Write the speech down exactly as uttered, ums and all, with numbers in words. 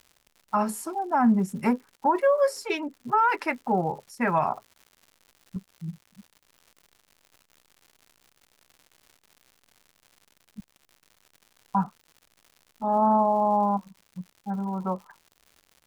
あ、そうなんですね。え、ご両親は結構世話。あ、ああ、なるほど。